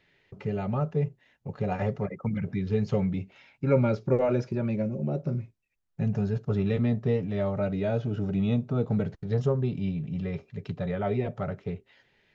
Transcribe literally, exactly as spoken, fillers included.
que la mate o que la deje por ahí convertirse en zombie. Y lo más probable es que ella me diga, no, mátame. Entonces posiblemente le ahorraría su sufrimiento de convertirse en zombie y, y le, le quitaría la vida para que